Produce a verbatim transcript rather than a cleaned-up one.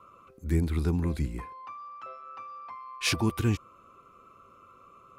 dentro da melodia. Chegou trans